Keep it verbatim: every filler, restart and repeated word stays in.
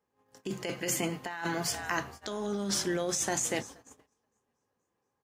y te presentamos a todos los sacerdotes